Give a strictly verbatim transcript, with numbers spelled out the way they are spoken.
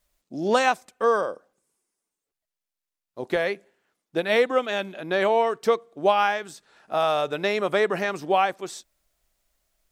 left Ur. Okay? Then Abram and Nahor took wives. Uh, the name of Abraham's wife was